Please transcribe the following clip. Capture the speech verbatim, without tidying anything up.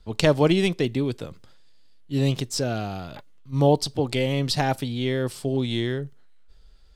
Well, Kev, what do you think they do with them? You think it's uh, multiple games, half a year, full year?